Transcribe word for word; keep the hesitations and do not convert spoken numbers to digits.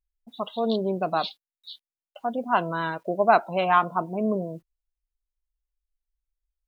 ขอโทษจริงๆแต่แบบเท่าที่ผ่านมากูก็แบบพยายามทำให้มึง